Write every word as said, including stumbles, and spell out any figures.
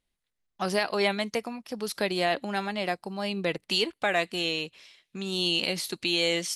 O sea, obviamente como que buscaría una manera como de invertir para que mi estupidez